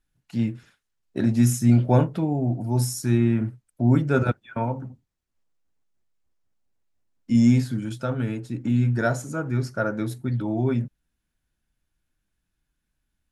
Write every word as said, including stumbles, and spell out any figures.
que ele disse, enquanto você cuida da minha obra, isso, justamente, e graças a Deus, cara, Deus cuidou e